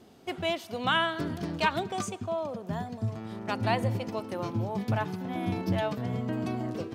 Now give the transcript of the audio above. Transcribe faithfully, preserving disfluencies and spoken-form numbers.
Esse peixe do mar que arranca esse couro da mão, pra trás é ficou teu amor, pra frente é o vento.